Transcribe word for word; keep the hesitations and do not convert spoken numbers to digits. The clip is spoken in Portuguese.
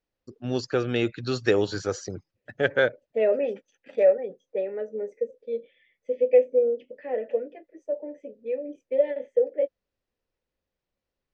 músicas meio que dos deuses, assim. Realmente, realmente. Tem umas músicas que você fica assim, tipo, cara, como que a pessoa conseguiu inspiração pra